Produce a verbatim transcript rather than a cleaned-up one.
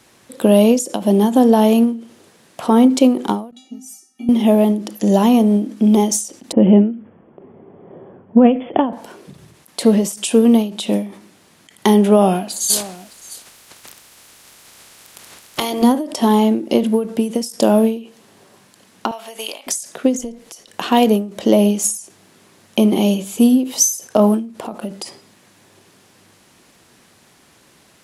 grace of another lion pointing out his inherent lionness to him, wakes up to his true nature and roars. Another time it would be the story of the exquisite hiding place in a thief's own pocket.